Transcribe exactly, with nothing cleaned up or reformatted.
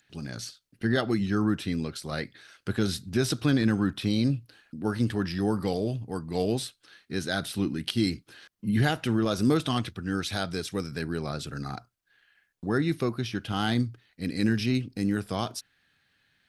discipline is. Figure out what your routine looks like, because discipline in a routine, working towards your goal or goals, is absolutely key. You have to realize, and most entrepreneurs have this, whether they realize it or not, where you focus your time and energy and your thoughts,